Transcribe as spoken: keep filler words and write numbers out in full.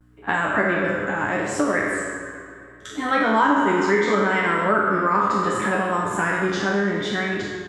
uh, or maybe with uh, Out of Sorts. And like a lot of things, Rachel and I in our work, we were often just kind of alongside of each other and cheering